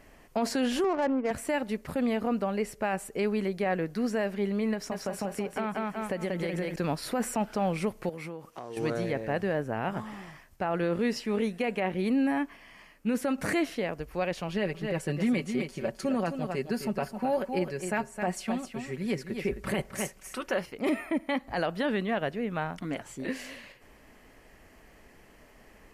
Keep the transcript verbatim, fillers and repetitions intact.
En ce jour anniversaire du premier homme dans l'espace, et oui les gars, le douze avril mille neuf cent soixante et un, c'est-à-dire il y a exactement soixante ans jour pour jour, ah je ouais. me dis il n'y a pas de hasard, par le russe Youri Gagarin, nous sommes très fiers de pouvoir échanger avec une personne du métier qui va tout nous raconter de son parcours et de sa passion. Julie, est-ce que tu es prête ? Tout à fait. Alors bienvenue à Radio Emma. Merci.